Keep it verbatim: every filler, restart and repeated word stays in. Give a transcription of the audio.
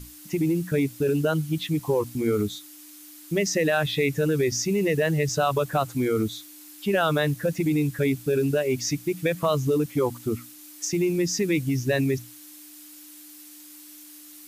Tibinin kayıplarından hiç mi korkmuyoruz? Mesela şeytanı ve sini neden hesaba katmıyoruz? Kiramen katibinin kayıtlarında eksiklik ve fazlalık yoktur. Silinmesi ve gizlenmesi